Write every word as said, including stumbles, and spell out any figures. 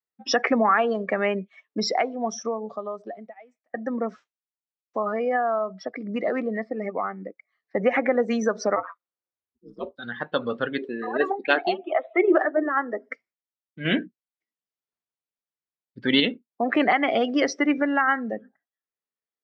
بشكل معين كمان، مش أي مشروع وخلاص، لأ أنت عايز تقدّم رفاهية بشكل كبير أوي للناس اللي هيبقوا عندك، فدي حاجة لذيذة بصراحة. بالضبط، أنا حتى باتارجت أو أنا الناس ممكن بتاعتي. آجي أشتري بقى فيلا عندك. إمم، بتقولي إيه؟ ممكن أنا آجي أشتري فيلا عندك.